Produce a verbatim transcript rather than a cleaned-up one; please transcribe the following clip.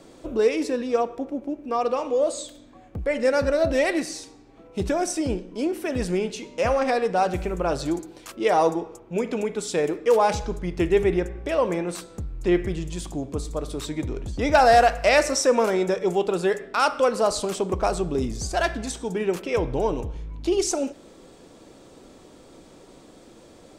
O Blaze ali, ó, pup, pup, pup, na hora do almoço, perdendo a grana deles. Então, assim, infelizmente é uma realidade aqui no Brasil e é algo muito, muito sério. Eu acho que o Peter deveria, pelo menos, ter pedido desculpas para os seus seguidores. E galera, essa semana ainda eu vou trazer atualizações sobre o caso Blaze. Será que descobriram quem é o dono? Quem são